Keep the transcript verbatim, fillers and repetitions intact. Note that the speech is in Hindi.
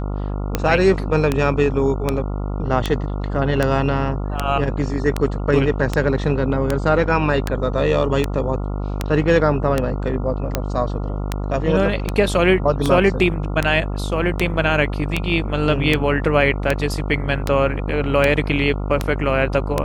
सारे राइट। मतलब जहाँ पे लोगों को मतलब लाशें ठिकाने लगाना या हाँ, किसी से कुछ बिल्कुल। पैसे पैसा कलेक्शन करना वगैरह सारे काम माइक करता था ये। और भाई तो बहुत तरीके से काम था भाई, माइक का भी बहुत मतलब साफ सुथरा काफी इन्होंने मतलब क्या सॉलिड बहुत दिमाग सॉलिड से। टीम बनाया, सॉलिड टीम बना रखी थी कि मतलब ये हम्म। वॉल्टर वाइट था, जेसी पिंकमैन था, और लॉयर के लिए परफेक्ट लॉयर था को